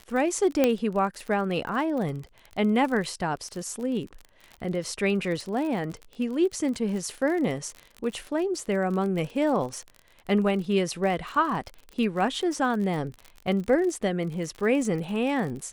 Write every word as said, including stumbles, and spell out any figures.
Thrice a day he walks round the island and never stops to sleep. And if strangers land, he leaps into his furnace, which flames there among the hills. And when he is red hot, he rushes on them and burns them in his brazen hands.